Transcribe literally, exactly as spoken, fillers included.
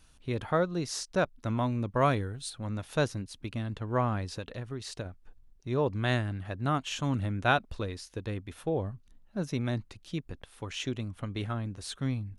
He had hardly stepped among the briars when the pheasants began to rise at every step. The old man had not shown him that place the day before, as he meant to keep it for shooting from behind the screen.